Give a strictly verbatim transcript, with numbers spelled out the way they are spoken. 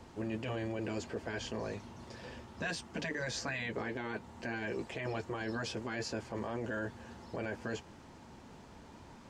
when you're doing windows professionally. This particular slave I got, uh, came with my Versa Visa from Unger when I first